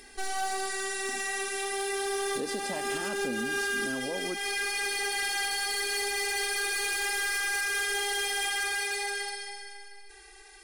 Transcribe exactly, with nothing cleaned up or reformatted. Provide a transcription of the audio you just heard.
This attack happens. Now what would...